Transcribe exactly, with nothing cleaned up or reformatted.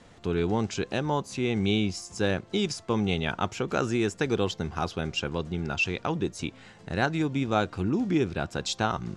który łączy emocje, miejsce i wspomnienia, a przy okazji jest tegorocznym hasłem przewodnim naszej audycji. Radio Biwak, lubię wracać tam.